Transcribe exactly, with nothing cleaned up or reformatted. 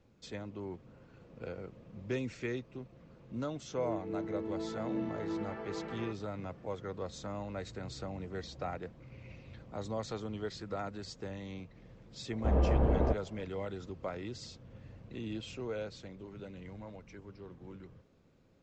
Sendo é, bem feito, não só na graduação, mas na pesquisa, na pós-graduação, na extensão universitária. As nossas universidades têm se mantido entre as melhores do país e isso é, sem dúvida nenhuma, motivo de orgulho.